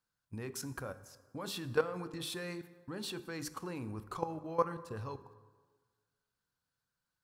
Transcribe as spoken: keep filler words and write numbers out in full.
nicks and cuts. Once you're done with your shave, rinse your face clean with cold water to help